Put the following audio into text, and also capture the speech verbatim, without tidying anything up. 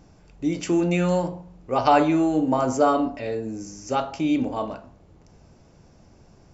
Lee Choo Neo Rahayu Mahzam and Zaqy Mohamad